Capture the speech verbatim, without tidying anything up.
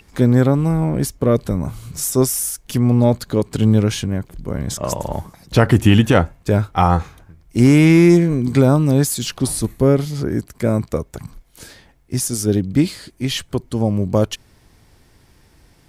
Сканирана, изпратена. С кимоно, така тренираше някакво бойни изкуства. Чакай, ти или тя? Тя. А. И гледам, нали, всичко супер и така нататък. И се зарибих и ще пътувам обаче.